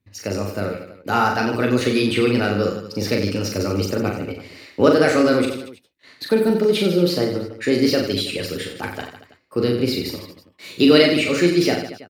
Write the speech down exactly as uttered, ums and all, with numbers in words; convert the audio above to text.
— сказал второй. «Да, тому, кроме лошадей, ничего не надо было», — снисходительно сказал мистер Барнаби. «Вот и дошел до ручки». «Сколько он получил за усадьбу?» «Шестьдесят тысяч, я слышал. Так-то». Худой присвистнул. «И говорят, еще шестьдесят.